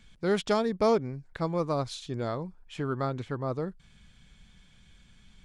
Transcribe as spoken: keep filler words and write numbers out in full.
"There's Johnny Bowden come with us, you know," she reminded her mother.